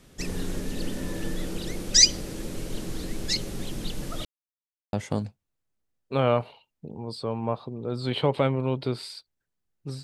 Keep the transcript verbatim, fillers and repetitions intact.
Ja, schon. Naja, was soll man machen? Also ich hoffe einfach nur, dass